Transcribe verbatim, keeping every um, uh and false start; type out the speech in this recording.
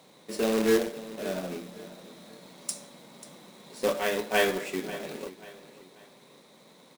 cylinder. Um, so I, I overshoot my envelope.